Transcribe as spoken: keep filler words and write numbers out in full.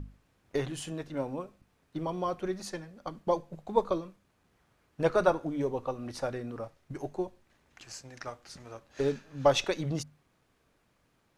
Ehl-i sünnet imamı İmam Maturidi senin. Bak, oku bakalım. Ne kadar uyuyor bakalım Risale-i Nur'a. Bir oku. Kesinlikle haklısın Vedat. Ee, başka İbn